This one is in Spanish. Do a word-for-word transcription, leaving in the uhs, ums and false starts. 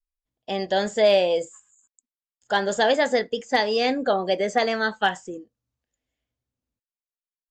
Entonces, cuando sabes hacer pizza bien, como que te sale más fácil.